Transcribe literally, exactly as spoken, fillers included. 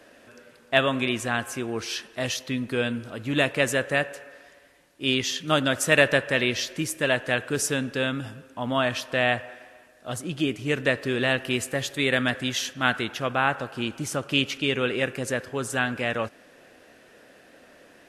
evangelizációs estünkön a gyülekezetet, és nagy-nagy szeretettel és tisztelettel köszöntöm a ma este az igét hirdető lelkész testvéremet is, Máté Csabát, aki Tiszakécskéről érkezett hozzánk erre.